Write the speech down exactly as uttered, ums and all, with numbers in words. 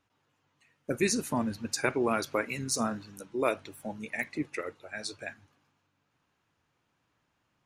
Avizafone is metabolized by enzymes in the blood to form the active drug diazepam.